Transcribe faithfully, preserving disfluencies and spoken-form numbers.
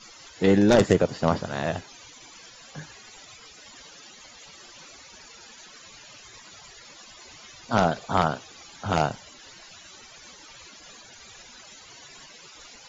えらい生活してましたね。はい、はい、はい。